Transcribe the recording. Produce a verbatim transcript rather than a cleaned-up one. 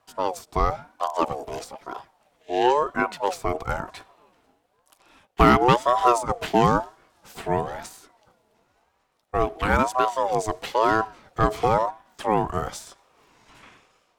faster than living basically, or it will send out. Biomethane has a pure through us. Or minus methane has a pure of him through us.